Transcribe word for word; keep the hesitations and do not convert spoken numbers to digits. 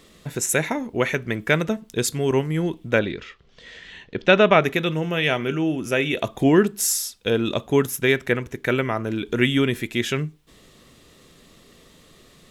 في الساحة واحد من كندا اسمه روميو دالير. ابتدى بعد كده ان هم يعملوا زي اكوردز. الاكوردز ديت كانت بتتكلم عن الريونيفيكيشن